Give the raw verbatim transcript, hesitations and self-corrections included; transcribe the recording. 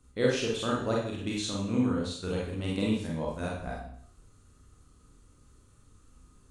Airships aren't likely to be so numerous that I could make anything off that patent.